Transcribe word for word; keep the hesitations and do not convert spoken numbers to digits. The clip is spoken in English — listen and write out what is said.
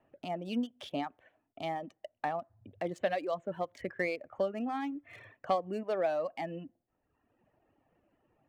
and the Unique Camp. And I, I just found out you also helped to create a clothing line called LuLaRoe, and